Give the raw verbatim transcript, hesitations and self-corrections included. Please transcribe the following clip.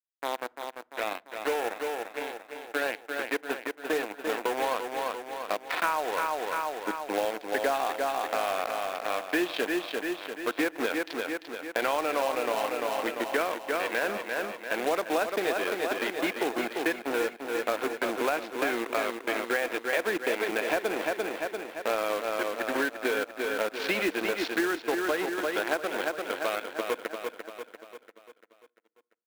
Vision, vision, forgiveness, and on and on and on and on we could go. Amen? And what a blessing it is to be people who sit in the, uh, who've been blessed to, uh, been granted everything in the heaven, heaven, heaven, uh, we're uh, uh, seated in the spiritual place, the heaven, heaven,